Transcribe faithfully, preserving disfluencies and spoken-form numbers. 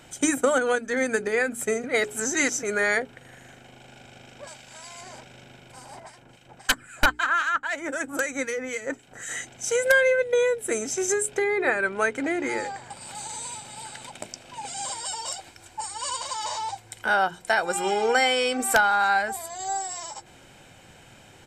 He's the only one doing the dancing. It's shishing there. He looks like an idiot. She's not even dancing. She's just staring at him like an idiot. Oh, that was lame sauce.